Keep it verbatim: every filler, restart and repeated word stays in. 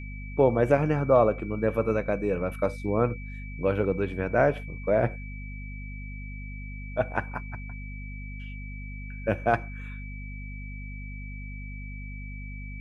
Pô, mas a nerdola que não levanta da cadeira, vai ficar suando igual jogador de verdade? Pô, qual é?